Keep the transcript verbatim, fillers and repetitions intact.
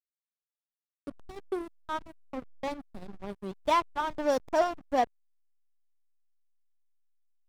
When we stepped onto the toad trip,